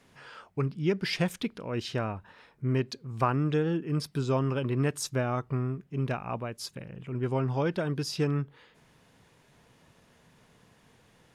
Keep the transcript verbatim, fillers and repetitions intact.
Und ihr beschäftigt euch ja mit Wandel, insbesondere in den Netzwerken, in der Arbeitswelt. Und wir wollen heute ein bisschen